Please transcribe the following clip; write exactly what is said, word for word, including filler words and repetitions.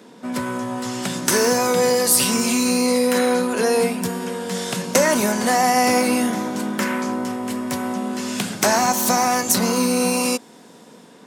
There is healing in your name. I find me